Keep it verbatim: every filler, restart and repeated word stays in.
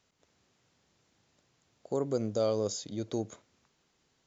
корбен даллас ютуб